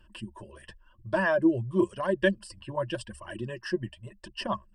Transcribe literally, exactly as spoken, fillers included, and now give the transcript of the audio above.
you call it, bad or good, I don't think you are justified in attributing it to chance.